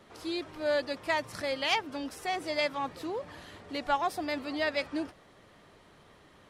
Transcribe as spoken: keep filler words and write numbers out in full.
Équipe de quatre élèves, donc seize élèves en tout. Les parents sont même venus avec nous.